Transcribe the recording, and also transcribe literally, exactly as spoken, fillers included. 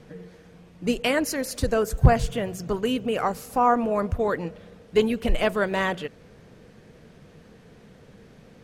The answers to those questions, believe me, are far more important than you can ever imagine.